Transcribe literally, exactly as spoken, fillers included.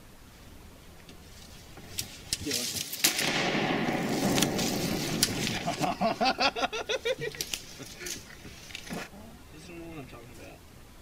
This is the one I'm talking about.